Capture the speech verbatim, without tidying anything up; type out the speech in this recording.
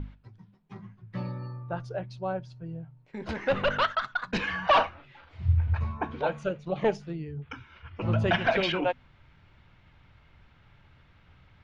That's ex-wives for you. That's ex-wives for you. It'll take your children.